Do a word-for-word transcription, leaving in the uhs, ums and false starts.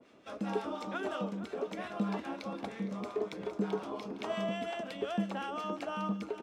Yo quiero bailar contigo, Rio Tahoe. Eh, Rio Tahoe,